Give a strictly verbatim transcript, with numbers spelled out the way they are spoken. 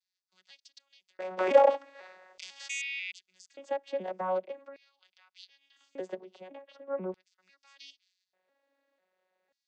would like to donate their embryo. The misconception about embryo adoption is that we can't actually remove it from your body.